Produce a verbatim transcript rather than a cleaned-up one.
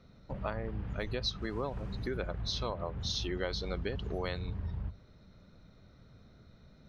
Well, I I guess we will have to do that. So I'll see you guys in a bit when